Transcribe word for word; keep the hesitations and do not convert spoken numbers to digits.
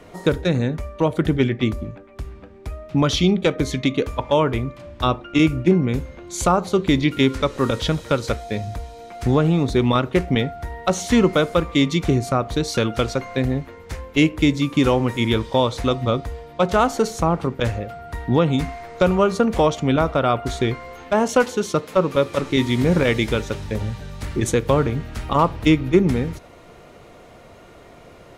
करते हैं प्रॉफिटेबिलिटी की। मशीन कैपेसिटी के अकॉर्डिंग आप एक दिन में सात सौ केजी टेप का प्रोडक्शन कर सकते हैं, वहीं उसे मार्केट में अस्सी रुपए पर केजी के हिसाब से सेल कर सकते हैं। एक केजी की रॉ मटेरियल कॉस्ट लगभग पचास से साठ रुपए है, वहीं कन्वर्जन कॉस्ट मिलाकर आप उसे पैंसठ से सत्तर रुपए पर केजी में रेडी कर सकते हैं। इस अकॉर्डिंग आप एक दिन में